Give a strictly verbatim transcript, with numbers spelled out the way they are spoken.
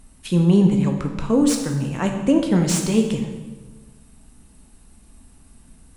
If you mean that he'll propose for me, I think you're mistaken.